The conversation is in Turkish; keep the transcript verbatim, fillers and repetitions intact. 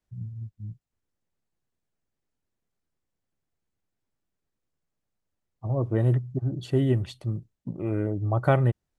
Ama Venedik bir şey yemiştim. E, makarna